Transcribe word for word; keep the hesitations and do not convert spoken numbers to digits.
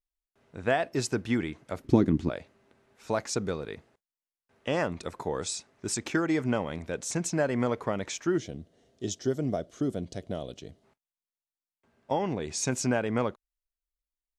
That is the beauty of plug and play, flexibility. And, of course, the security of knowing that Cincinnati Milacron extrusion is driven by proven technology. Only Cincinnati Milacron